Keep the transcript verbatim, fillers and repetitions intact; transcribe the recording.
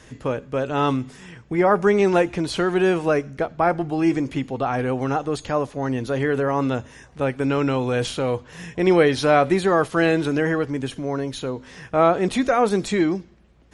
put. But um, we are bringing like conservative, like Bible believing people to Idaho. We're not those Californians. I hear they're on the like the no-no list. So, anyways, uh, these are our friends, and they're here with me this morning. So, uh, in two thousand two.